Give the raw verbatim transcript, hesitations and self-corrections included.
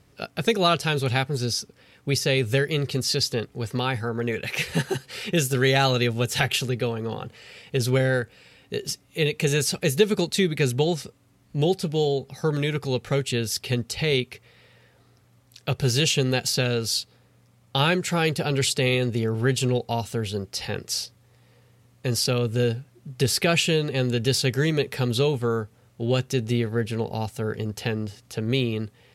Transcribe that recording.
I think a lot of times what happens is we say they're inconsistent with my hermeneutic is the reality of what's actually going on, is where it's in it, because it's it's difficult too, because both multiple hermeneutical approaches can take a position that says, I'm trying to understand the original author's intent. And so the discussion and the disagreement comes over, what did the original author intend to mean?